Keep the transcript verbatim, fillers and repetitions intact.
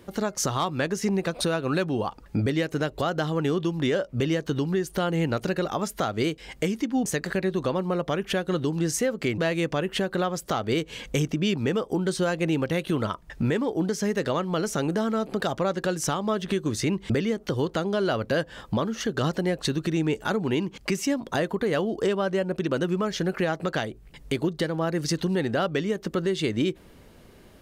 හතරක් සහ මැගසින් එකක් සොයාගනු ලැබුවා. බෙලියත්ත දක්වා දහවන දුම්රිය බෙලියත්ත දුම්රිය ස්ථානයේ නතර කළ අවස්ථාවේ එහි තිබූ සැකකටයුතු ගමන් මල්ල පරීක්ෂා කළ දුම්රිය සේවකයින් බෑගේ පරීක්ෂා කළ අවස්ථාවේ එහි තිබී මෙම උණ්ඩ සොයා ගැනීමට හැකි වුණා. මෙම උණ්ඩ සහිත ගමන් මල්ල සංවිධානාත්මක අපරාධකාරී සමාජිකයෙකු විසින් බෙලියත්ත හෝ තංගල්ලාවට මනුෂ්‍ය ඝාතනයක් සිදු කිරීමේ අරමුණින් කිසියම් අයෙකුට යවූ ඒවාද යන්න පිළිබඳ විමර්ශන ක්‍රියාත්මකයි. ඉකුත් ජනවාරි විසිතුන් වෙනිදා බෙලියත්ත ප්‍රදේශයේදී